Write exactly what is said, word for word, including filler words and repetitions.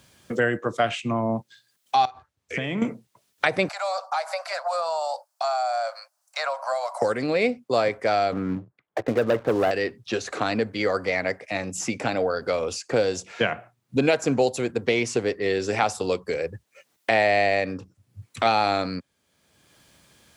a very professional uh, thing? I think it'll, I think it will, um, it'll grow accordingly. Like, um, I think I'd like to let it just kind of be organic and see kind of where it goes. Cause yeah, the nuts and bolts of it, the base of it is it has to look good. And, um,